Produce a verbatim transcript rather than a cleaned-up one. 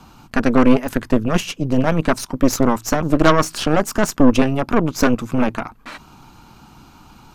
Kategorię efektywność i dynamika w skupie surowca wygrała Strzelecka Spółdzielnia Producentów Mleka.